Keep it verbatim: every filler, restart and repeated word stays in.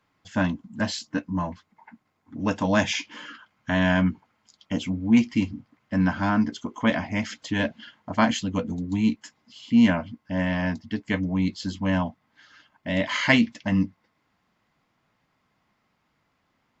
thing. This, well, little-ish. Um, it's weighty in the hand. It's got quite a heft to it. I've actually got the weight here. Uh, they did give weights as well. Uh, height and